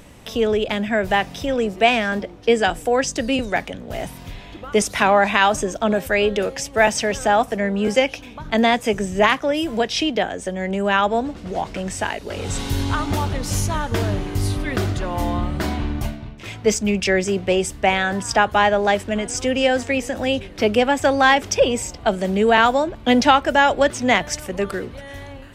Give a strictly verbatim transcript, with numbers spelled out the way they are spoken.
Keely and her Vakili band is a force to be reckoned with. This powerhouse is unafraid to express herself in her music, and that's exactly what she does in her new album, Walking Sideways. I'm walking sideways through the door. This New Jersey-based band stopped by the Life Minute Studios recently to give us a live taste of the new album and talk about what's next for the group.